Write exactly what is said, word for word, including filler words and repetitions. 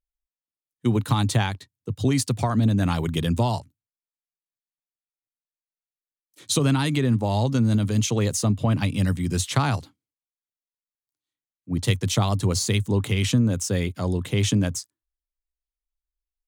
who would contact the police department, and then I would get involved. So then I get involved, and then eventually at some point I interview this child. We take the child to a safe location that's a, a location that's